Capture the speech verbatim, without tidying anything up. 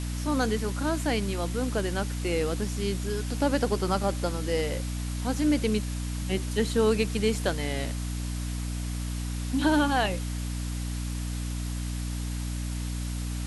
そうなんですよ。関西には文化でなくて、私ずっと食べたことなかったので、初めて見、めっちゃ衝撃でしたね。はい。